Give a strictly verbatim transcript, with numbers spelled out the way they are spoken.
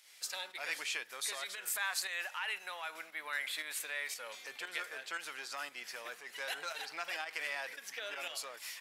Time because, I think we should. Those socks. Because you've been are, fascinated. I didn't know I wouldn't be wearing shoes today, so. In terms of, in terms of design detail, I think that there's nothing I can add. It's good. On the socks.